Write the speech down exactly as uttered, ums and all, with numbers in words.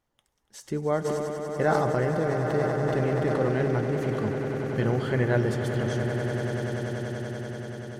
Stewart era aparentemente un teniente coronel magnífico, pero un general desastroso.